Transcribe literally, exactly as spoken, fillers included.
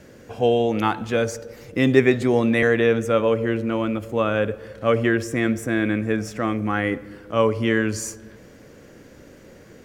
whole, not just individual narratives of, oh, here's Noah and the flood, oh, here's Samson and his strong might, oh, here's